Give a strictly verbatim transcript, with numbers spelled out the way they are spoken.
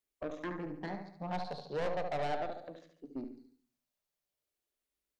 Els cants inventats d'una sessió de cadàvers exquisits.